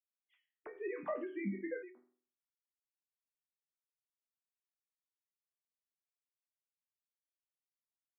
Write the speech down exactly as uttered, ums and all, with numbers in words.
Este es un cambio significativo.